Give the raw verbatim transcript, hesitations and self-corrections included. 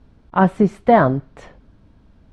assistent